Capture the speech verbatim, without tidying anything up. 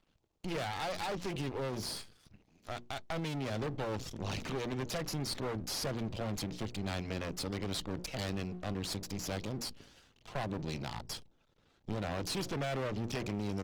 Yeah, I, I think it was, I, I mean, yeah, they're both likely. I mean, the Texans scored seven points in fifty-nine minutes. Are they going to score ten in under sixty seconds? Probably not. You know, it's just a matter of you take a knee in the